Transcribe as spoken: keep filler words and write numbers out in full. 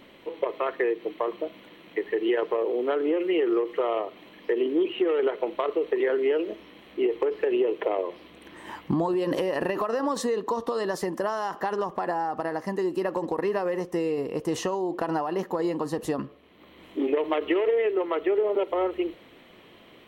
un pasaje de comparsa, que sería una el viernes y el otro, el inicio de la comparsa sería el viernes y después sería el sábado. Muy bien, eh, recordemos el costo de las entradas, Carlos, para, para la gente que quiera concurrir a ver este este show carnavalesco ahí en Concepción. Los mayores, los mayores van a pagar cinco.